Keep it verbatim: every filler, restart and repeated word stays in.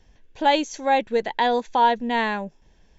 Place red with L five now.